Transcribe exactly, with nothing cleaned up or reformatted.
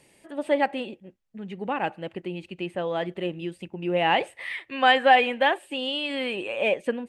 Você já tem, não digo barato, né? Porque tem gente que tem celular de três mil, cinco mil reais, mas ainda assim, é, você não